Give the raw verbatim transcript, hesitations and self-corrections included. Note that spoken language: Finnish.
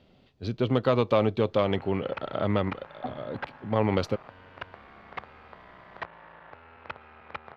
Ja sitten jos me katsotaan nyt jotain niin kuin M M maailmanmestari